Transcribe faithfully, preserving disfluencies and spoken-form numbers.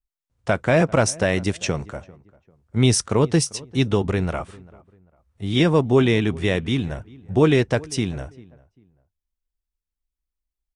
Такая простая девчонка. Мисс Кротость и добрый нрав. Ева более любвеобильна, более тактильна.